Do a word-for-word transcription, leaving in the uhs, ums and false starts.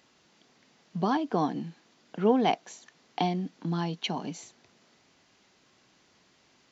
Baygon Rolex and My Choice